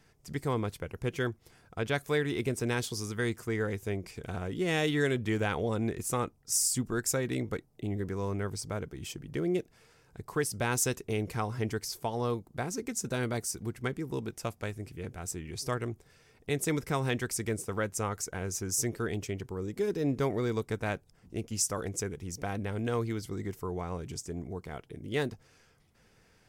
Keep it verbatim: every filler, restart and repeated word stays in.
to become a much better pitcher. Uh, Jack Flaherty against the Nationals is very clear, I think. Uh, yeah, you're going to do that one. It's not super exciting, but you're going to be a little nervous about it, but you should be doing it. Uh, Chris Bassett and Kyle Hendricks follow. Bassett gets the Diamondbacks, which might be a little bit tough, but I think if you have Bassett, you just start him. And same with Kyle Hendricks against the Red Sox, as his sinker and changeup are really good, and don't really look at that Yankee start and say that he's bad now. No, he was really good for a while. It just didn't work out in the end.